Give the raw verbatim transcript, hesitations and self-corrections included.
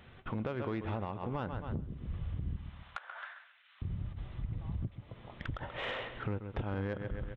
정답이 거의 다 나왔구만. 그렇다면